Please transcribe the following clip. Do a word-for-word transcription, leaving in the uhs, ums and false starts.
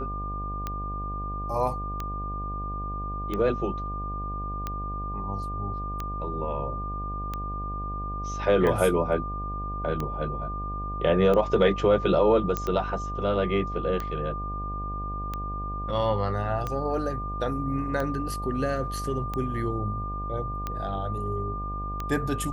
اه. يبقى الفوطة. مظبوط. الله. بس حلو جاهز. حلو حلو. حلو حلو حلو. يعني رحت بعيد شوية في الأول، بس لا حسيت إن أنا جيت في الآخر يعني. اه، ما انا زي ما بقول لك، عند عند الناس كلها بتستخدم كل يوم، فاهم يعني؟ تبدأ تشوف